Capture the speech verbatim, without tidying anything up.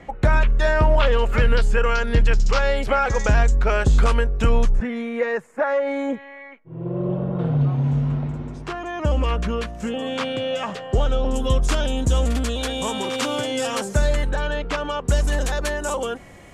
Goddamn way I'm finna sit around and just play. Smile back cuss coming through T S A. Standing on my good feet. Wonder who gon' change on me. I'm a good young. Stay down and count my blessings, having no one.